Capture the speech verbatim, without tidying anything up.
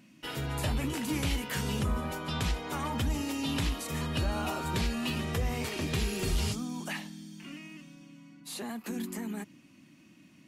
Tell me you get it clean. Oh please, love me baby. You, saya pertama